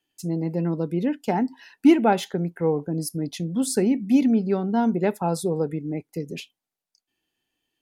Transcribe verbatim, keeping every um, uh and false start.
neden olabilirken bir başka mikroorganizma için bu sayı bir milyondan bile fazla olabilmektedir.